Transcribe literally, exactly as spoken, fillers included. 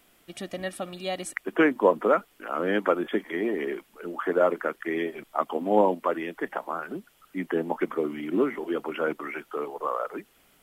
el hecho de tener familiares. Estoy en contra. A mí me parece que un jerarca que acomoda a un pariente está mal y tenemos que prohibirlo. Yo voy a apoyar el proyecto de Bordaberry.